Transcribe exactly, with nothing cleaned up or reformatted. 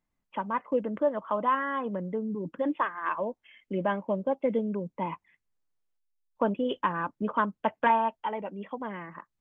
สามารถคุยเป็นเพื่อนกับเขาได้เหมือนดึงดูดเพื่อนสาวหรือบางคนก็จะดึงดูดแต่คนที่อ่ามีความแปลกๆอะไรแบบนี้เข้ามาค่ะ